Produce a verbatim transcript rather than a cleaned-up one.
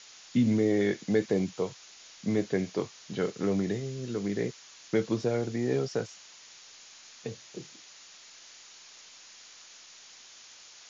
y me, me tentó, me tentó. Yo lo miré, lo miré, me puse a ver videos así. Este,